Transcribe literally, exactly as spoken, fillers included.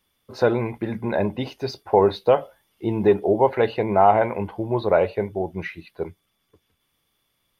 Die Wurzeln bilden ein dichtes Polster in den oberflächennahen und humusreichen Bodenschichten.